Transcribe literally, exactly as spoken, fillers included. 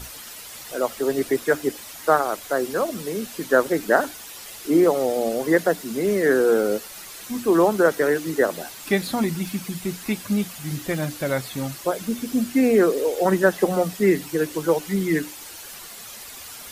Alors sur une épaisseur qui n'est pas, pas énorme, mais c'est de la vraie glace. Et on, on vient patiner euh, tout au long de la période hivernale. Quelles sont les difficultés techniques d'une telle installation ? Ouais, difficultés, on les a surmontées. Je dirais qu'aujourd'hui,